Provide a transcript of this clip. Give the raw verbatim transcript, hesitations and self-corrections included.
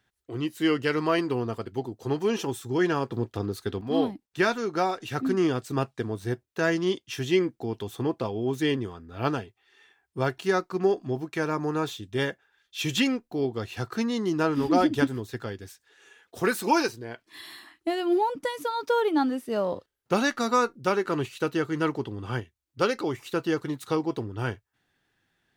鬼強ギャルマインドの中で僕この文章すごいなと思ったんですけども、はい、ギャルがひゃくにん集まっても絶対に主人公とその他大勢にはならない。脇役もモブキャラもなしで主人公がひゃくにんになるのがギャルの世界です。これすごいですね。いやでも本当にその通りなんですよ。誰かが誰かの引き立て役になることもない。誰かを引き立て役に使うこともない。